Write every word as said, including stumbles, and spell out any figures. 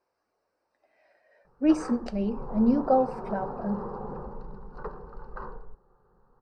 Recently, a new golf club opened.